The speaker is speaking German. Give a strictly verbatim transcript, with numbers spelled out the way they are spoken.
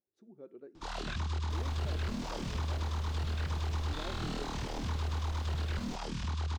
zuhört oder ich